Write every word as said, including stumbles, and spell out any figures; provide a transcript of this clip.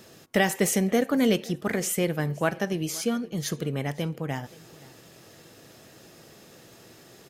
tras descender con el equipo reserva en cuarta división en su primera temporada.